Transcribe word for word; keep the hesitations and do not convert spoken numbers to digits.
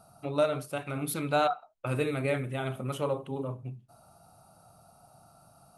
والله انا مستني، احنا الموسم ده بهدلنا جامد يعني، ما خدناش ولا بطوله.